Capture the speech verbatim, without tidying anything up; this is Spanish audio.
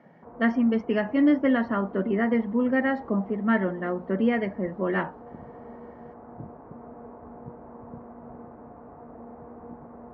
Las investigaciones de las autoridades búlgaras confirmaron la autoría de Hezbolá.